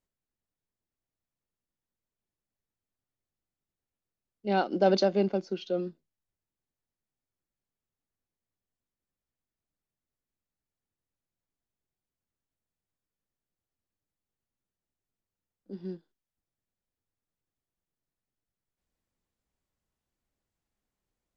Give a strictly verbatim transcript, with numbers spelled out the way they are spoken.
Ja, da würde ich auf jeden Fall zustimmen. Mhm.